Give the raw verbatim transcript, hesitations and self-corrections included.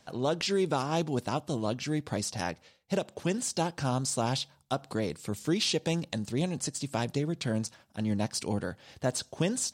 Luxury vibe without the luxury price tag. Hit up quince.com slash upgrade for free shipping and three sixty-five day returns on your next order. That's quince